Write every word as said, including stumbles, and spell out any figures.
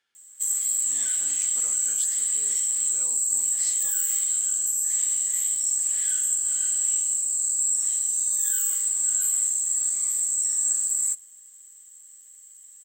Um arranjo para a orquestra de Leopold Stock.